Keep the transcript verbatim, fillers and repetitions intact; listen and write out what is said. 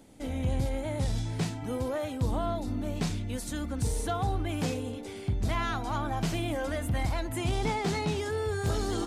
Yeah, the way you hold me used to console me. Now all I feel is the emptiness.